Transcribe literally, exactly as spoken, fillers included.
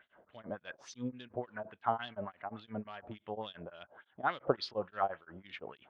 appointment that seemed important at the time, and like I'm zooming by people, and uh, I'm a pretty slow driver usually,